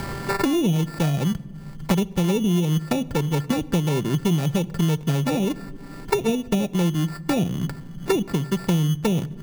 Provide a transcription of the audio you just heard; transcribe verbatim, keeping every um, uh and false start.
He has said that if the lady in sacred was not the lady whom I had commit my wife, it was that lady's friend, which is the same thing.